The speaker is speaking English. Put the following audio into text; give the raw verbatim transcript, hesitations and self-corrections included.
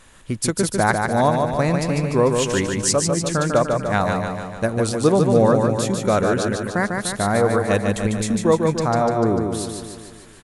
He took us back along Plantain Grove Street and suddenly turned up an alley that was little more than two gutters and a cracked sky overhead between two broken tile roofs.